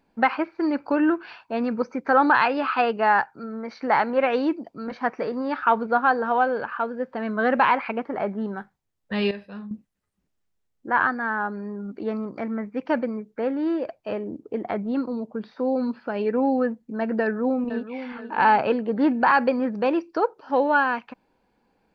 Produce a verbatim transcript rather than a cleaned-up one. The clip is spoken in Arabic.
باحس إن كُلّه يعني بُصّي، طالما أي حاجة مش لأمير عيد مش هتلاقيني حافظاها اللي هو الحفظ التمام، غير بقى الحاجات القديمة. ايوه فاهم. لأ أنا م يعني المزيكا بالنسبة لي ال القديم أم كلثوم، فيروز، ماجدة الرومي، آآ الجديد بقى بالنسبة لي الtop هو